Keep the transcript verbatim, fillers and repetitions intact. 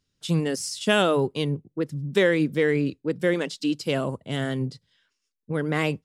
this show in with very, very, with very much detail, and where Mag